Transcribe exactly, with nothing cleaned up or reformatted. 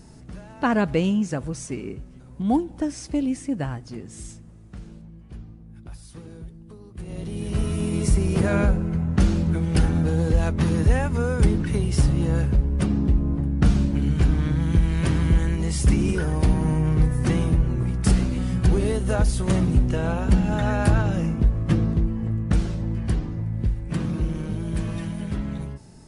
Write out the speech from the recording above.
Parabéns a você. Muitas felicidades.